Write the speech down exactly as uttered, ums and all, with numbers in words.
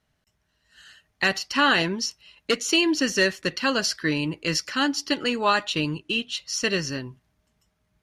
At times, it seems as if the telescreen is constantly watching each citizen.